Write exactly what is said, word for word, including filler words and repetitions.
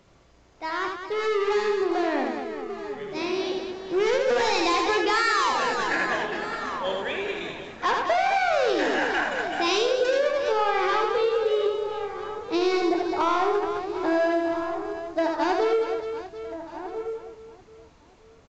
Doctor Rumber. They, England, I forgot. Oh, really? Okay. Thank you for helping me and all of the other